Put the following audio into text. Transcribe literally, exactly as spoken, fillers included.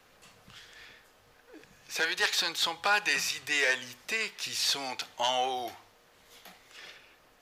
Ça veut dire que ce ne sont pas des idéalités qui sont en haut.